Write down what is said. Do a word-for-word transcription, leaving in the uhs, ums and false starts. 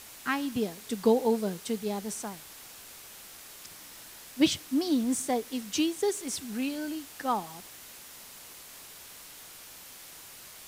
idea to go over to the other side. Which means that if Jesus is really God,